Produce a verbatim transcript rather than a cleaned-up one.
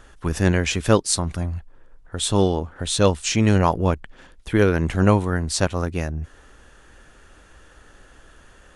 Within her she felt something. Her soul, herself, she knew not what, thrill and turn over and settle again.